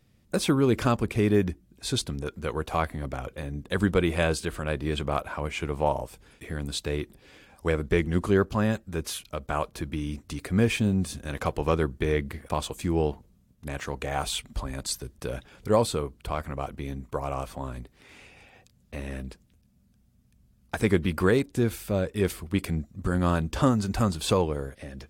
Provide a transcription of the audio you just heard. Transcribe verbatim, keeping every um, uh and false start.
That's a really complicated system that, that we're talking about, and everybody has different ideas about how it should evolve. Here in the state, we have a big nuclear plant that's about to be decommissioned, and a couple of other big fossil fuel natural gas plants that uh, they're also talking about being brought offline. And I think it'd be great if uh, if we can bring on tons and tons of solar and